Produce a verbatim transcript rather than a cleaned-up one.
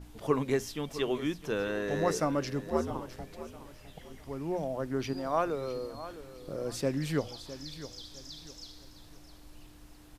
Prolongation, tir au but. Euh... Pour moi, c'est un match de poids lourd. Les poids lourds, en règle générale, euh, euh, c'est à l'usure.